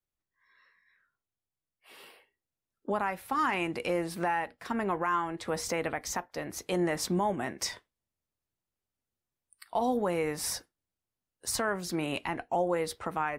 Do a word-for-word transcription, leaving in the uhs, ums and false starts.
What I find is that coming around to a state of acceptance in this moment always serves me and always provides